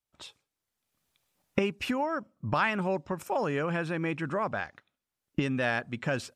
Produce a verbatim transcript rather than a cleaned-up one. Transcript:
A pure buy and hold portfolio has a major drawback in that because